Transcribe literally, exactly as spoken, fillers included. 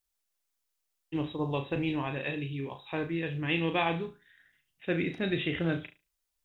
وصلى الله وسلم وعلى آله وأصحابه أجمعين، وبعد، فبإسناد شيخنا